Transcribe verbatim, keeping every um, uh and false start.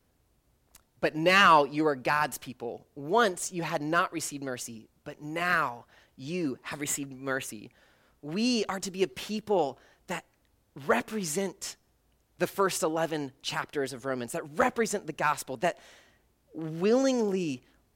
But now you are God's people. Once you had not received mercy, but now you have received mercy. We are to be a people that represent the first eleven chapters of Romans, that represent the gospel, that willingly